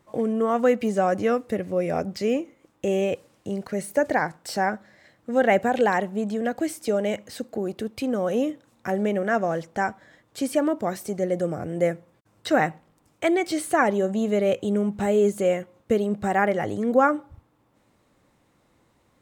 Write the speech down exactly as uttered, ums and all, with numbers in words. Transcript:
Un nuovo episodio per voi oggi e in questa traccia vorrei parlarvi di una questione su cui tutti noi, almeno una volta, ci siamo posti delle domande. Cioè, è necessario vivere in un paese per imparare la lingua?